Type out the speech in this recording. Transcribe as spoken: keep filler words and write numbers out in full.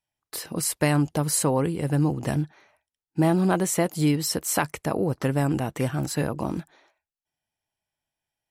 och spänt av sorg över modern, men hon hade sett ljuset sakta återvända till hans ögon.